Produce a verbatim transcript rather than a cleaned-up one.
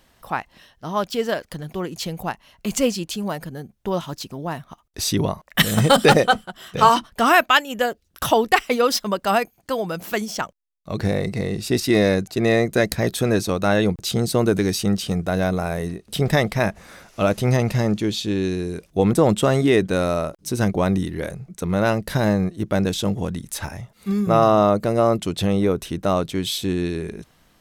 块，然后接着可能多了一千块，哎，这一集听完可能多了好几个万哈。希望对对好，赶快把你的口袋有什么赶快跟我们分享。OK OK， 谢谢。今天在开春的时候，大家用轻松的这个心情，大家来听看看，我来听看看，就是我们这种专业的资产管理人怎么样看一般的生活理财。嗯，那刚刚主持人也有提到，就是